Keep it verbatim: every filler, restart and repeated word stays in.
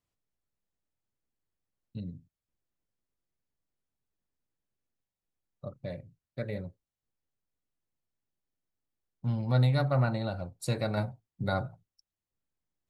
อืมโอเคก็ดีนะอืมวันนี้ก็ประมาณนี้แหละครับเจอกันนะดับ